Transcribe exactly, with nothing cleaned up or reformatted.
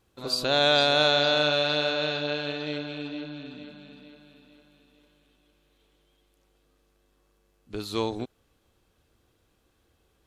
حسین به ظهور